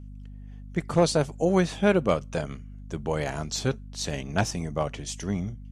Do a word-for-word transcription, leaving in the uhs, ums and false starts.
"Because I've always heard about them," the boy answered, saying nothing about his dream.